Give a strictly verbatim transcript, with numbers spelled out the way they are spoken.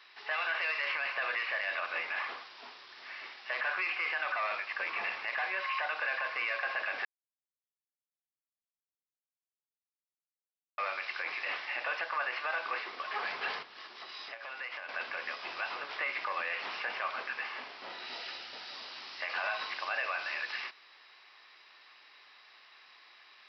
お待たせをいたしました。ご乗車ありがとうございます。各駅停車の川口湖行きですね。上尾北の倉加水赤坂津川口湖行きです。到着までしばらくご辛抱願います。この電車の担当乗務員は運転士小林少々お方です。川口湖までご案内をいたします。